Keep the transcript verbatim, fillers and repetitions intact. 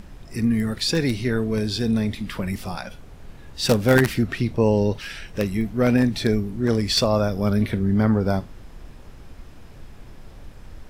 in New York City here was in nineteen twenty-five. So very few people that you run into really saw that one and can remember that.